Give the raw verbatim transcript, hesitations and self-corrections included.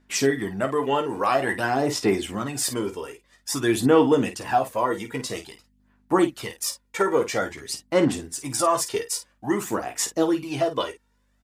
sure your number one ride or die stays running smoothly, so there's no limit to how far you can take it. Brake kits, turbochargers, engines, exhaust kits, roof racks, L E D headlights.